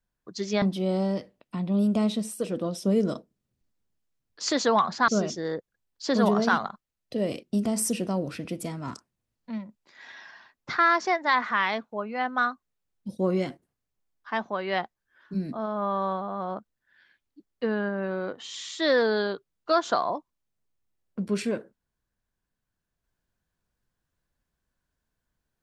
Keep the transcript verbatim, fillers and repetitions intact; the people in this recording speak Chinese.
我之间感觉反正应该是四十多岁了。四十往上，四对，十四十我觉得应往上了。对，应该四十到五十之间吧，嗯，他现在还活跃吗？活跃。还活跃。嗯，呃呃，是歌手。不是。